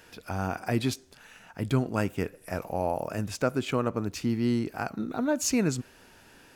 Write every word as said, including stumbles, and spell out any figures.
Uh, I just, I don't like it at all. And the stuff that's showing up on the T V, I'm, I'm not seeing as